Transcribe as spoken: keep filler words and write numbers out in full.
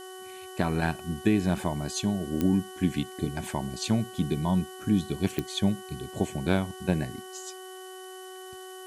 car la désinformation roule plus vite que l'information qui demande plus de réflexion et de profondeur d'analyse.